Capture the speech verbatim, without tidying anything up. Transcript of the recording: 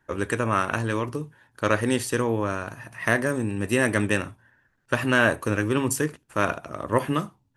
قبل كده مع اهلي برضه. كانوا رايحين يشتروا آه، حاجه من مدينه جنبنا. فاحنا كنا راكبين الموتوسيكل فروحنا.